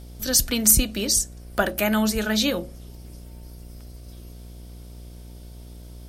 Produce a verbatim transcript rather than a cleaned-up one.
Altres principis, per què no us hi regiu?